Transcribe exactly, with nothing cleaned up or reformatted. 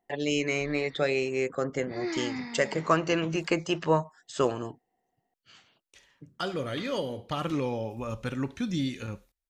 lì nei, nei tuoi contenuti? Cioè, che contenuti, che tipo sono? Allora, io parlo eh, per lo più di eh,